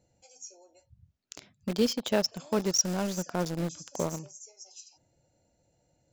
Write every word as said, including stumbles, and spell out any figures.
где сейчас находится наш заказанный попкорн